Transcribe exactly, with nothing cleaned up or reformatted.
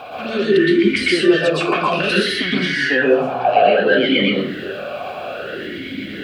Bienvenue sur Radio Campus.